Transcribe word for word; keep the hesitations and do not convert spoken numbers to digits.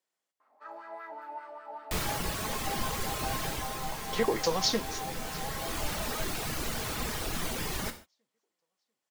結構忙しいんですね。